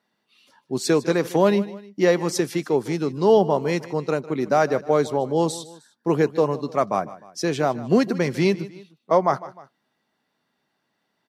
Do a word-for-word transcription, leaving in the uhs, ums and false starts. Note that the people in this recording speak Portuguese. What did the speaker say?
o seu telefone e aí você fica ouvindo normalmente, com tranquilidade, após o almoço, para o retorno do trabalho. Seja muito bem-vindo ao Marconi.